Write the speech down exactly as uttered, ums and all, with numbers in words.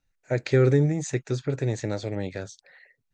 ¿A qué orden de insectos pertenecen las hormigas?